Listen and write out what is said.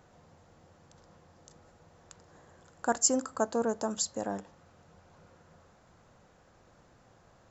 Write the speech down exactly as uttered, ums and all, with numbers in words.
картинка которая там в спираль